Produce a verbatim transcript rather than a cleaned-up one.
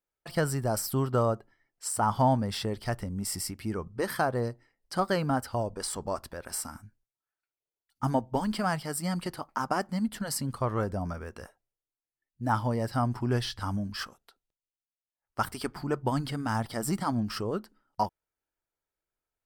مرکزی دستور داد سهام شرکت میسیسیپی رو بخره تا قیمت‌ها به ثبات برسن. اما بانک مرکزی هم که تا ابد نمیتونست این کار رو ادامه بده. نهایتاً پولش تموم شد. وقتی که پول بانک مرکزی تموم شد،